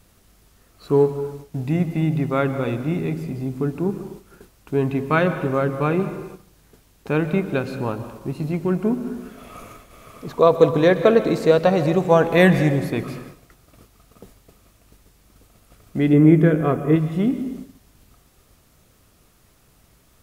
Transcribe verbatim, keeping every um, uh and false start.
So dp divided by dx is equal to twenty-five divided by thirty plus one, which is equal to, इसको आप calculate कर ले तो इससे आता है zero point eight zero six millimeter of Hg